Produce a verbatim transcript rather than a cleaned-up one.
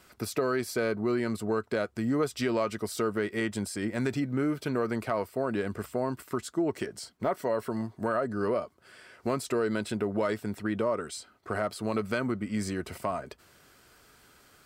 The story said Williams worked at the U S Geological Survey Agency and that he'd moved to Northern California and performed for school kids, not far from where I grew up. One story mentioned a wife and three daughters. Perhaps one of them would be easier to find.